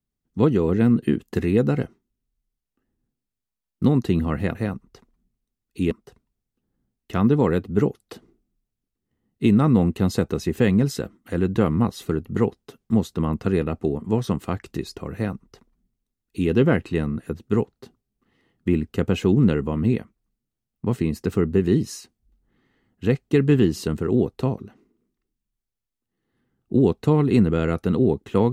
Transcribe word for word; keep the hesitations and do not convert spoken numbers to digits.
Vad gör en utredare? Någonting har hänt. ett. Kan det vara ett brott? Innan någon kan sättas i fängelse eller dömas för ett brott måste man ta reda på vad som faktiskt har hänt. Är det verkligen ett brott? Vilka personer var med? Vad finns det för bevis? Räcker bevisen för åtal? Åtal innebär att en åklagare